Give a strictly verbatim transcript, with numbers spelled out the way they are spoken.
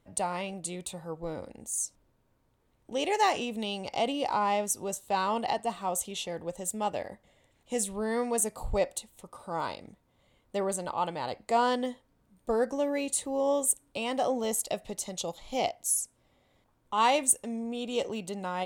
dying due to her wounds. Later that evening, Eddie Ives was found at the house he shared with his mother. His room was equipped for crime. There was an automatic gun, burglary tools, and a list of potential hits. Ives immediately denied